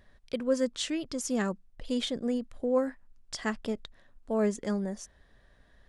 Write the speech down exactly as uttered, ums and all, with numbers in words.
It was a treat to see how patiently poor Tackett bore his illness.